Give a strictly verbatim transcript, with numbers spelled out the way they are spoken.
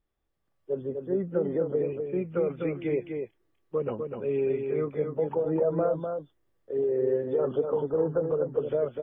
del distrito, el jefe del distrito, así que, bueno, bueno eh, creo que en pocos días más eh, ya se concretan para empezar